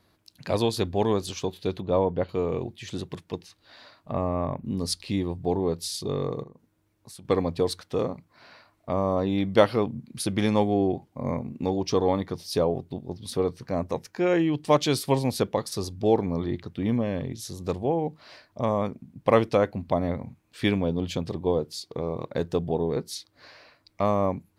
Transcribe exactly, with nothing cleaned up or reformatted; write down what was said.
Казва се Боровец, защото те тогава бяха отишли за първ път а, на ски в Боровец, а, супераматьорската. А, и бяха се били много, а, много очаровани като цяло от атмосферата и така нататък. И от това, че е свързано все пак с Бор, нали, като име и с дърво, а, прави тая компания, фирма, едноличен търговец, а, Ета Боровец. А,